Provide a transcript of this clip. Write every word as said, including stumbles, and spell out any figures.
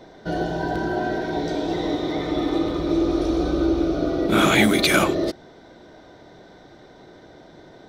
Oh, here we go.